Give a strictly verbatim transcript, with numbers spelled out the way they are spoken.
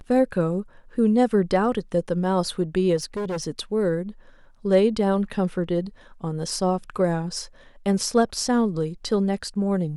Ferko, who never doubted that the mouse would be as good as its word, lay down comforted on the soft grass, and slept soundly till next morning.